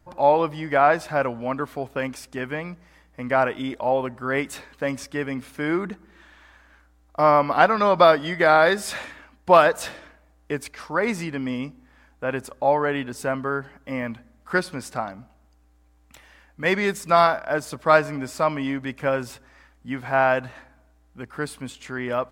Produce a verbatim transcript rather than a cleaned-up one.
all of you guys had a wonderful Thanksgiving and got to eat all the great Thanksgiving food. Um, I don't know about you guys, but it's crazy to me that it's already December and Christmas time. Maybe it's not as surprising to some of you because you've had the Christmas tree up